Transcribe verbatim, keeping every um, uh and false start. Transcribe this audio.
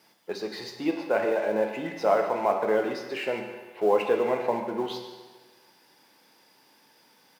Es existiert daher eine Vielzahl von materialistischen Vorstellungen von Bewusstsein.